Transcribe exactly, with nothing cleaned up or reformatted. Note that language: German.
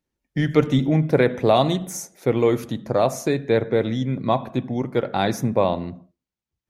Über die Untere Planitz verläuft die Trasse der Berlin-Magdeburger Eisenbahn.